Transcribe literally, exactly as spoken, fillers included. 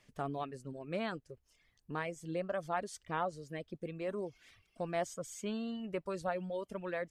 citar nomes no momento, mas lembra vários casos, né? Que primeiro começa assim, depois vai uma outra mulher